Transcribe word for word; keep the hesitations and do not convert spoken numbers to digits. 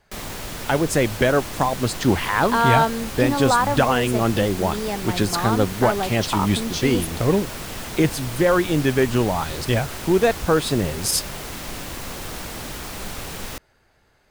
I would say, better problems to have um, than just dying on day one, which is kind of what like cancer used to be. Totally. It's very individualized. Yeah. Who that person is,